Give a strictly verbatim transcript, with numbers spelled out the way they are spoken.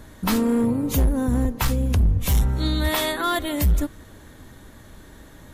हो जाते मैं और तुम।